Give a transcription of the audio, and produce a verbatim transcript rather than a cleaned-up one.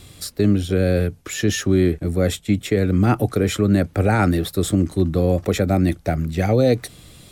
z tym, że przyszły właściciel ma określone plany w stosunku do posiadanych tam działek.